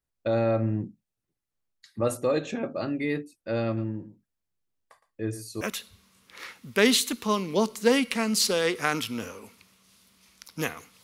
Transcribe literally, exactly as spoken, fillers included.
Ähm, was Deutschrap angeht, ähm, ist so... Based upon what they can say and know. Now,